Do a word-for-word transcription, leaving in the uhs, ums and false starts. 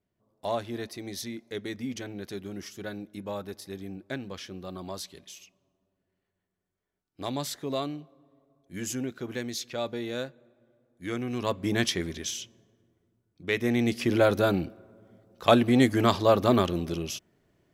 Ahiretimizi ebedi cennete dönüştüren ibadetlerin en başında namaz gelir. Namaz kılan, yüzünü kıblemiz Kabe'ye, yönünü Rabbine çevirir. Bedenini kirlerden, kalbini günahlardan arındırır.